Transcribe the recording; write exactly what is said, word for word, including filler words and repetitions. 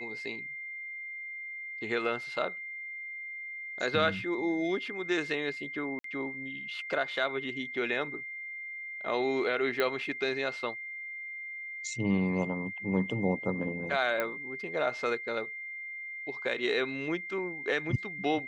assim, de relance, sabe? Mas Sim. eu acho que o último desenho, assim, que eu, que eu me escrachava de rir, que eu lembro, é o, era o Jovens Titãs em Ação. Sim, era muito, muito bom também, né? Cara, é muito engraçado aquela porcaria. É muito, é muito bobo.